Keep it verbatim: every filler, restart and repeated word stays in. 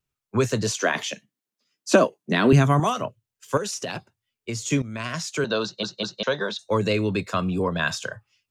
with a distraction. So now we have our model. First step is to master those triggers, or they will become your master.